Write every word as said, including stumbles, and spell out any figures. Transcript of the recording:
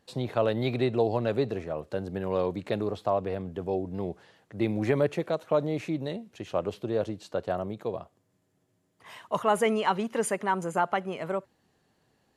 Sníh ale nikdy dlouho nevydržel. Ten z minulého víkendu roztál během dvou dnů. Kdy můžeme čekat chladnější dny? Přišla do studia říct Tatiana Míková. Ochlazení a vítr se k nám ze západní Evropy